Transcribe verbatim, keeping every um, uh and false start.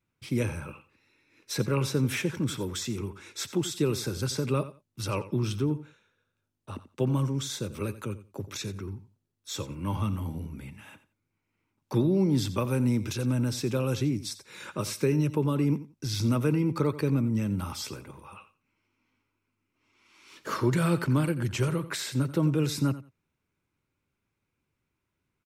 Jehel. Sebral jsem všechnu svou sílu, spustil se ze sedla, vzal úzdu a pomalu se vlekl kupředu, co noha nohou mine. Kůň zbavený břemene si dal říct a stejně pomalým znaveným krokem mě následoval. Chudák Mark Jorrocks na tom byl snad